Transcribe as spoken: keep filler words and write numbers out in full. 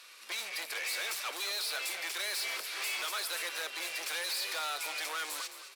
vint-i-tres, eh? Avui és vint-i-tres de maig d'aquest vint-i-tres que continuem